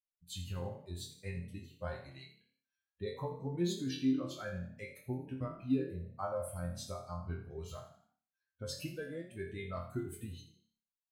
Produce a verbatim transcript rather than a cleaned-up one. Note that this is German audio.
Sicherung ist endlich beigelegt. Der Kompromiss besteht aus einem Eckpunktepapier in allerfeinster Ampelrosa. Das Kindergeld wird demnach künftig